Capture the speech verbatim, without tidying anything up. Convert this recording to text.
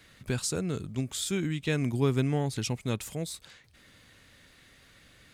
personnes. Donc ce week-end, gros événement, c'est le championnat de France.